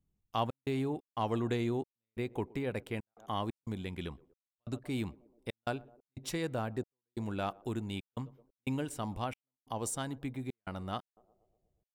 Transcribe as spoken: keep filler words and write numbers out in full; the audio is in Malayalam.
അവന്റെയോ അവളുടെയോ നേരെ കൊട്ടിയടക്കേണ്ട ആവശ്യമില്ലെങ്കിലും പതുക്കെയും എന്നാൽ നിശ്ചയദാർഢ്യത്തോടെയുമുള്ള ഒരു നീക്കം നിങ്ങൾ സംഭാഷണം അവസാനിപ്പിക്കുകയാണെന്ന